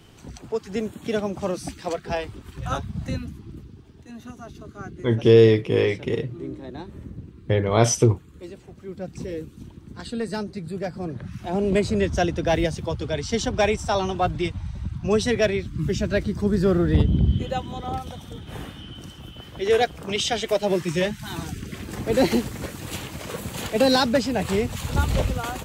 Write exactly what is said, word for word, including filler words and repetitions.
প্রতিদিন কি রকম খরচ খাবার খায়? তিন তিনশো চারশো খায়। ওকে ওকে ওকে দিন খায় না? এই নাও আসতো। এই যে ফুকরি উঠাচ্ছে, আসলে যান্ত্রিক যুগ এখন, এখন মেশিনের চালিত গাড়ি আছে কত গাড়ি, সেই সব গাড়ি চালানো বাদ দিয়ে মহিষের গাড়ির পেশাটা কি খুবই জরুরি। এটা মনে হয় এই যে ওরা নিঃশ্বাসে কথা বলতেছে, এটা এটা লাভ বেশি নাকি? লাভ বেশি না,